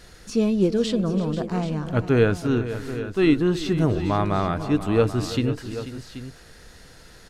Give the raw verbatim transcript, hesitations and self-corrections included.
竟然也都是浓浓的爱呀！啊，对啊，是，对，就是心疼我妈妈嘛。其实主要是心疼。